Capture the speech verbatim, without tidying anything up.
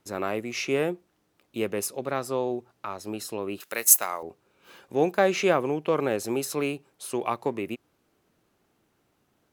za najvyššie je bez obrazov a zmyslových predstav. Vonkajšie a vnútorné zmysly sú akoby